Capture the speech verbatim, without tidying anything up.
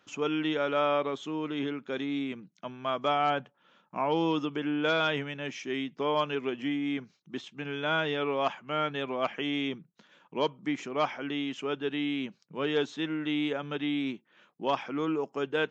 सल्ली अला रसूलिहिल करीम। अम्मा बाद, अऊज़ु बिल्लाहि मिनश शैतानिर रजीम। बिस्मिल्लाहिर रहमानिर रहीम। रब्बि इश्रह ली सदरी व यस्सिर ली अमरी वहलुल उक़दतम